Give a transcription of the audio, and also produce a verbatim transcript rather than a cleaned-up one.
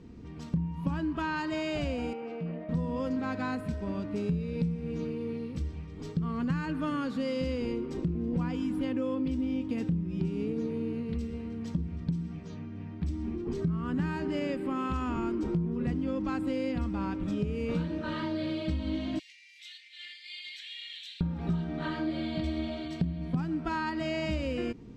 Fon balé, ton bagasi porté. En al venger, ou haïtien Dominique est tué. En al défendre, ou l'agneau passé en bas pied. Fon balé, fon balé, fon balé.